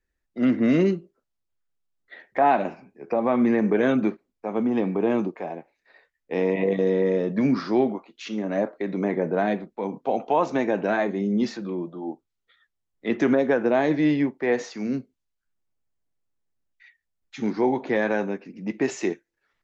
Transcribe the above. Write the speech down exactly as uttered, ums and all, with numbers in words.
Uhum. Cara, eu tava me lembrando, tava me lembrando, cara, é, de um jogo que tinha na época do Mega Drive, pô- pô- pós-Mega Drive, início do, do- entre o Mega Drive e o P S um, tinha um jogo que era da- de P C.